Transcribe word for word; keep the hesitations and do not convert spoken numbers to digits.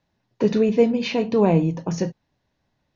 Dydw i ddim eisiau dweud os ydych